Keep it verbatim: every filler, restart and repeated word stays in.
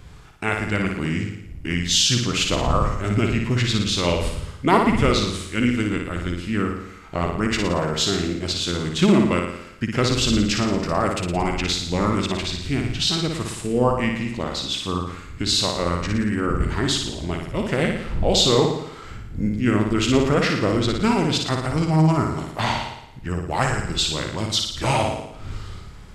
academically a superstar, and that he pushes himself, not because of anything that I think here uh, Rachel or I are saying necessarily to him, but because of some internal drive to want to just learn as much as he can. He just signed up for four A P classes for his uh, junior year in high school. I'm like, okay. Also, you know, there's no pressure about it. He's like, no, I just, I, I really want to learn. I'm like, oh, you're wired this way. Let's go.